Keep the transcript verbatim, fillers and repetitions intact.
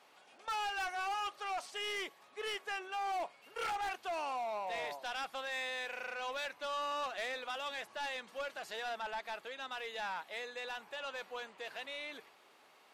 ¡Málaga otro sí! ¡Grítenlo! ¡Roberto! Testarazo de Roberto. El balón está en puerta. Se lleva además la cartulina amarilla el delantero de Puente Genil.